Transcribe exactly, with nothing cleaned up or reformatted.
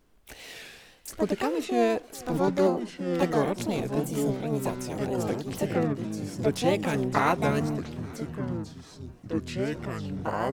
Spotykamy się z powodu tegorocznej edycji synchronizacji. To jest taki cykl dociekań, badań.